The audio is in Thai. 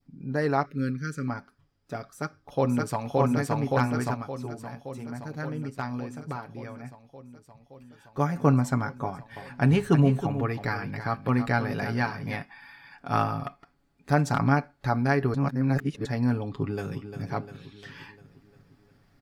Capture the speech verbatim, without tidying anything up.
ได้รับเงินค่าสมัครจากสักคนสักสองคนสักสองคนไปสมัครสูงจริงไหมถ้าท่านไม่มีตังค์เลยสักบาทเดียวนะก็ให้คนมาสมัครก่อนอันนี้คือมุมของบริการนะครับบริการหลายๆอย่างเนี่ยท่านสามารถทำได้โดยไม่ต้องใช้เงินลงทุนเลยนะครับ